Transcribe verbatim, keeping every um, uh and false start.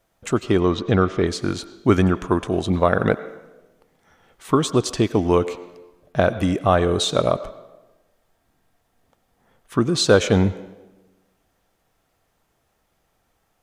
Halo's interfaces within your Pro Tools environment. First, let's take a look at the I O setup. For this session,